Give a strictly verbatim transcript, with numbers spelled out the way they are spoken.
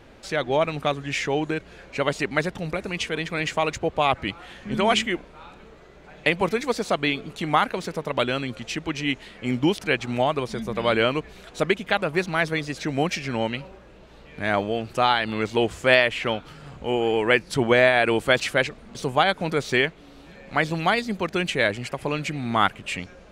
Se agora, no caso de shoulder, já vai ser... Mas é completamente diferente quando a gente fala de pop-up. Uhum. Então, eu acho que é importante você saber em que marca você está trabalhando, em que tipo de indústria de moda você está uhum. trabalhando. Saber que cada vez mais vai existir um monte de nome. Né? O on time, o slow fashion, o ready to wear, o fast fashion. Isso vai acontecer. Mas o mais importante é, a gente está falando de marketing.